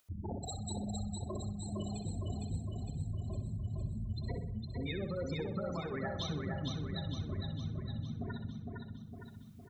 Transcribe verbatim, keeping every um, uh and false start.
Universal thermal reaction, reaction, reaction, reaction, reaction.